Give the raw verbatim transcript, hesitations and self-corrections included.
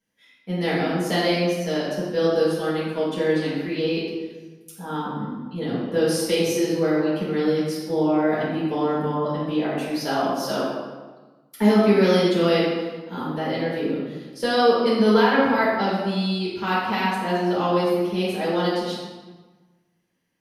in their own settings to to build those learning cultures and create, um, you know, those spaces where we can really explore and be vulnerable and be our true selves. So I hope you really enjoyed um, that interview. So, in the latter part of the podcast, as is always the case, I wanted to sh-